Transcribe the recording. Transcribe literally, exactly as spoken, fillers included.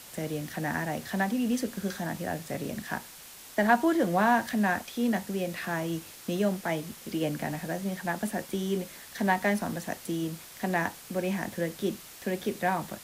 จะเรียนคณะอะไรคณะที่ดีที่สุดก็คือคณะที่เราจะเรียนค่ะแต่ถ้าพูดถึงว่าคณะที่นักเรียนไทยนิยมไปเรียนกันนะคะก็จะเป็นคณะภาษาจีนคณะการสอนภาษาจีนคณะบริหารธุรกิจธุรกิจระหว่าง